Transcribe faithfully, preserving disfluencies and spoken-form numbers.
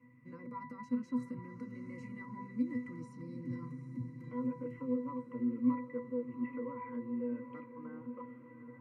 أربعة عشر شخصا من ضمن الناجين هم من التونسيين. على أساس ضرب المركب في سواحل